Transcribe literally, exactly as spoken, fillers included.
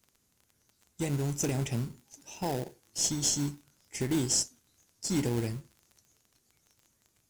燕忠，字良臣，号西溪，直隶冀州人。